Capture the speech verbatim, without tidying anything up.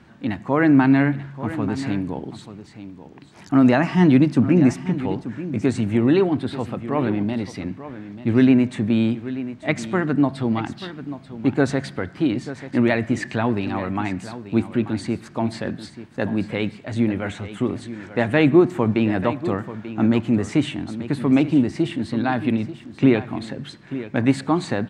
in a coherent manner and for the same goals. And on the other hand, you need to bring these people, because if you really want to solve a problem in medicine, you really need to be expert, but not so much, because expertise in reality is clouding our minds with preconceived concepts that we take as universal truths. They are very good for being a doctor and making decisions, because for making decisions in life you need clear concepts. But these concepts